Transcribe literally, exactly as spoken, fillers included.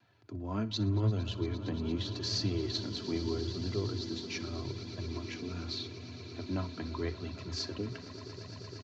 The wives and mothers we have been used to see since we were as little as this child, and much less, have not been greatly considered.